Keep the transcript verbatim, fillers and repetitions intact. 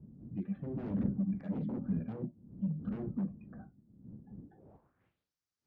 Dirigiendo el republicanismo federal, entró en política.